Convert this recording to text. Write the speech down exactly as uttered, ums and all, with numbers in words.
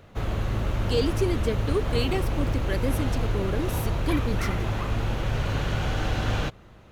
గెలిచిన జట్టు క్రీడాస్ఫూర్తి ప్రదర్శించకపోవడం సిగ్గనిపించింది.